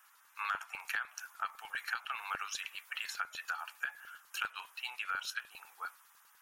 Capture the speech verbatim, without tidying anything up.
Martin Kemp ha pubblicato numerosi libri e saggi d'arte tradotti in diverse lingue.